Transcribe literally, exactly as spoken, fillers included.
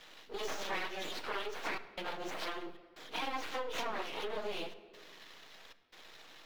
Missus Rogers is crying for all this time. Have some joy and believe.